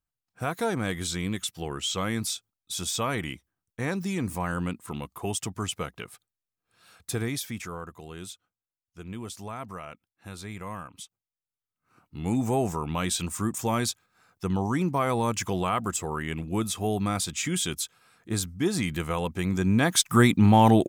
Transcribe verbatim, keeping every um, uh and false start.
Hakai Magazine explores science, society, and the environment from a coastal perspective. Today's feature article is, The Newest Lab Rat Has Eight Arms. Move over, mice and fruit flies. The Marine Biological Laboratory in Woods Hole, Massachusetts, is busy developing the next great model